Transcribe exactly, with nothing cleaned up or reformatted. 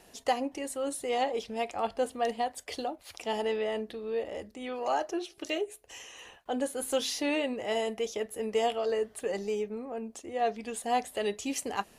Ich danke dir so sehr. Ich merke auch, dass mein Herz klopft, gerade während du äh, die Worte sprichst. Und es ist so schön, äh, dich jetzt in der Rolle zu erleben und ja, wie du sagst, deine tiefsten